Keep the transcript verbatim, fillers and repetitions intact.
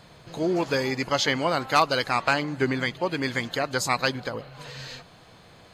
Au cours des, des prochains mois dans le cadre de la campagne deux mille vingt-trois deux mille vingt-quatre de Centraide Outaouais.